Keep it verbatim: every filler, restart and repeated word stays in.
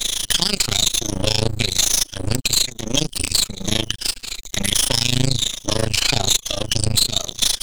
contrast to a wild bear. I went to see the monkeys who lived in a fine, large house all to themselves.